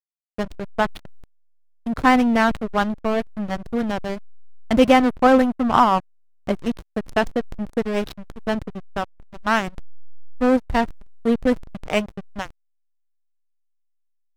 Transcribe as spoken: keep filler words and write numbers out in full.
reflection, inclining now to one course and then to another, and again recoiling from all, as each successive consideration presented itself to her mind, rose past the sleepless and anxious night.